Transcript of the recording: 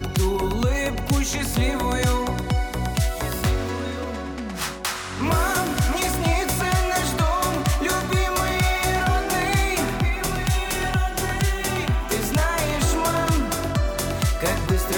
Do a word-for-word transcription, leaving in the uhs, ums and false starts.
ту улыбку счастливую. Мам, мне снится наш дом, любимый и родный. Ты знаешь, мам, как быстро